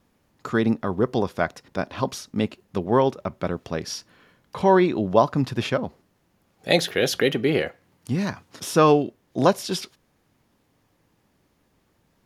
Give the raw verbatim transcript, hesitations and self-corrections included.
creating a ripple effect that helps make the world a better place. Corey, welcome to the show. Thanks, Chris. Great to be here. Yeah. So let's just